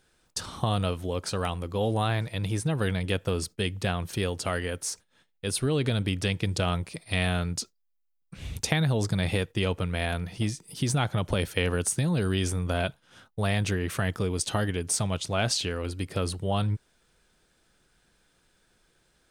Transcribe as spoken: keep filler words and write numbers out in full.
ton of looks around the goal line, and he's never going to get those big downfield targets. It's really going to be dink and dunk, and Tannehill's going to hit the open man. He's he's not going to play favorites. The only reason that Landry, frankly, was targeted so much last year was because, one,